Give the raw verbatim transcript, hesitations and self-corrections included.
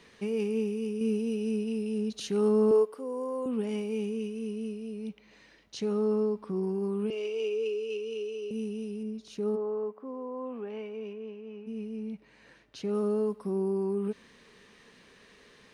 Chokure, chokure, chokure, chokure.